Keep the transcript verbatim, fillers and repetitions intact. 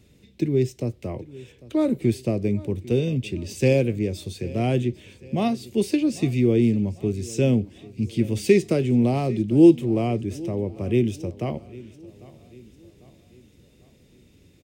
estatal. Claro que o Estado é importante, ele serve à sociedade, mas você já se viu aí numa posição em que você está de um lado e do outro lado está o aparelho estatal?